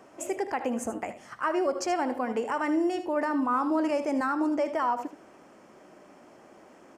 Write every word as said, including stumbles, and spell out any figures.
basic cuttings ఉంటాయి, అవి వచ్చేవనుకోండి అవన్నీ కూడా మామూలుగా అయితే నా ముందైతే ఆఫ్